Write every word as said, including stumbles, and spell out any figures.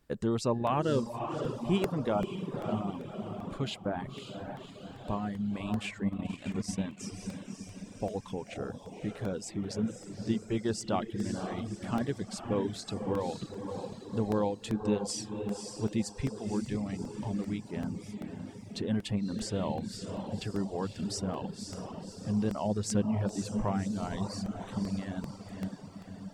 there was a lot of, he even got um, pushback by mainstreaming, in the sense, ball culture, because he was in the biggest documentary. He kind of exposed the world, the world to this, what these people were doing on the weekends to entertain themselves and to reward themselves. And then all of a sudden you have these prying eyes coming in